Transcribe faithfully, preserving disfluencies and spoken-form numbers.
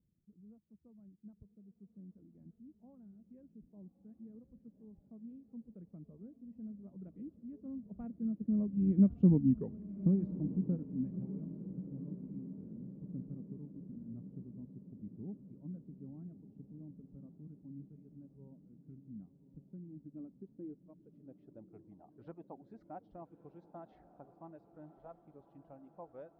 zastosowań na podstawie sztucznej inteligencji oraz pierwszy w Polsce i Europie Środkowo-Wschodniej komputer kwantowy, który się nazywa Odra pięć i jest on oparty na technologii nadprzewodnikowej. To jest komputer działający w technologii niskotemperaturowych nadprzewodzących qubitów i one do działania potrzebują temperatury poniżej jednego kelwina. W przestrzeni międzygalaktycznej jest dwa przecinek siedem kelwina. Żeby to uzyskać, trzeba wykorzystać tak zwane sprężarki rozcieńczalnikowe.